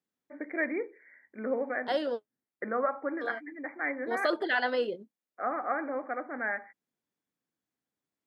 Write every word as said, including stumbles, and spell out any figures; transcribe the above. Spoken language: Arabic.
الفكرة دي اللي هو بقى ايوه اللي هو بقى كل الاحلام اللي احنا عايزينها. وصلت العالمية. اه اه اللي هو خلاص انا